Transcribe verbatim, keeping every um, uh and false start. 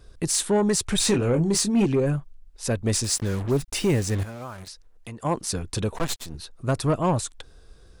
"It's for Miss Priscilla and Miss Amelia," said Missus Snow with tears in her eyes, in answer to the questions that were asked.